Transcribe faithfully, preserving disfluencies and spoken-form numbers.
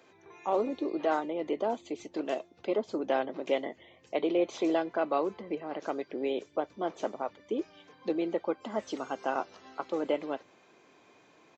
අවුරුදු උදානය දෙදාස් විසිතුන පෙර සූදානම ගැන ඇඩිලේඩ් ශ්‍රී ලංකා බෞද්ධ විහාර කමිටුවේ වත්මත් සභාපති දුමින්ද කොට්ටහච්චි මහතා අපව දැනුවත්